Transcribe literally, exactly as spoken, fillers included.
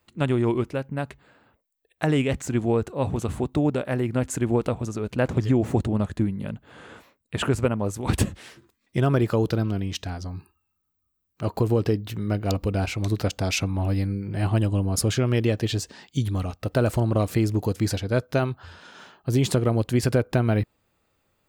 nagyon jó ötletnek. Elég egyszerű volt ahhoz a fotó, de elég nagyszerű volt ahhoz az ötlet, hogy jó fotónak tűnjön. És közben nem az volt. Én Amerika óta nem nagyon instázom. Akkor volt egy megállapodásom az utastársammal, hogy én hanyagolom a social médiát, és ez így maradt. A telefonomra a Facebookot vissza se tettem, az Instagramot visszatettem, mert